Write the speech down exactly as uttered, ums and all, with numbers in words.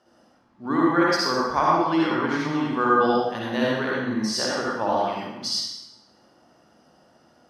Rubrics were probably originally verbal and then written in separate volumes.